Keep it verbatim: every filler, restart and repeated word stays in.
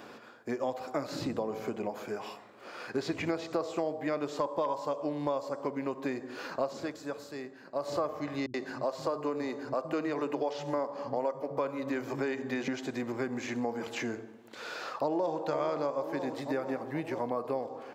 et entre ainsi dans le feu de l'enfer. Et c'est une incitation bien de sa part à sa Ummah, à sa communauté, à s'exercer, à s'affilier, à s'adonner, à tenir le droit chemin en la compagnie des vrais, des justes et des vrais musulmans vertueux. Allah Ta'ala a fait les dix dernières nuits du Ramadan